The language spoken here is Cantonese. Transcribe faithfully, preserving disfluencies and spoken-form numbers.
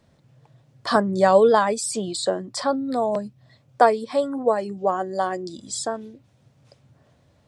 朋友乃時常親愛，弟兄為患難而生